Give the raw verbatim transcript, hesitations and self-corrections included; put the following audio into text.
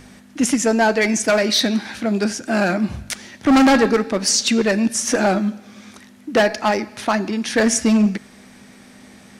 This is another installation from, the, um, from another group of students um, that I find interesting.